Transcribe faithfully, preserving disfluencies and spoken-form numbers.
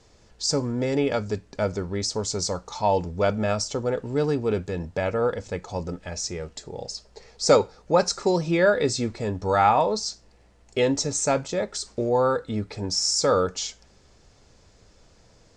So many of the, of the resources are called Webmaster when it really would have been better if they called them S E O tools. So what's cool here is you can browse into subjects or you can search